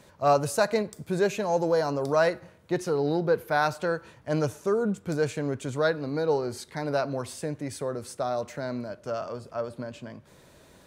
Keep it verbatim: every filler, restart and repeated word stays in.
Uh, the second position all the way on the right gets it a little bit faster, and the third position, which is right in the middle, is kind of that more synthy sort of style trem that uh, I was, I was mentioning.